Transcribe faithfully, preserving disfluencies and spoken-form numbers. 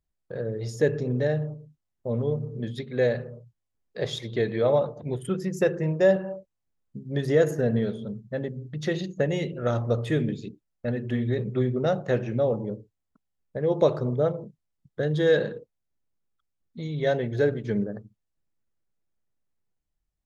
e, hissettiğinde onu müzikle eşlik ediyor. Ama mutsuz hissettiğinde müziğe sığınıyorsun. Yani bir çeşit seni rahatlatıyor müzik. Yani duygu, duyguna tercüme oluyor. Yani o bakımdan bence iyi, yani güzel bir cümle.